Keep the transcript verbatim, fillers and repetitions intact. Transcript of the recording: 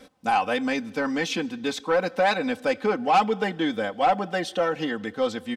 Now, they made it their mission to discredit that, and if they could, why would they do that? Why would they start here? Because if you